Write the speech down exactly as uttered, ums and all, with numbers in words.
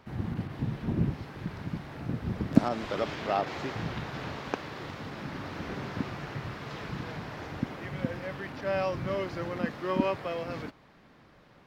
अंतर प्राप्ति. Even every child knows that when I grow up, I will have a